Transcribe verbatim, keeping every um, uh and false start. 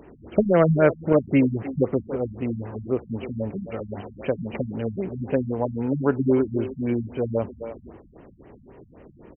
Somewhere I have what the purpose of the resistance ranges are. Check my company. The thing you want to never do is use uh,